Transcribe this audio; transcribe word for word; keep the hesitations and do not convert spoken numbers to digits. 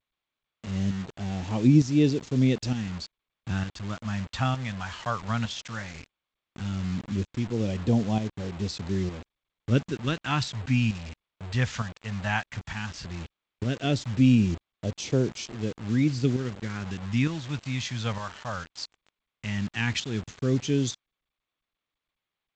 And uh, how easy is it for me at times uh, to let my tongue and my heart run astray um, with people that I don't like or disagree with. Let the, let us be different in that capacity. Let us be a church that reads the Word of God, that deals with the issues of our hearts, and actually approaches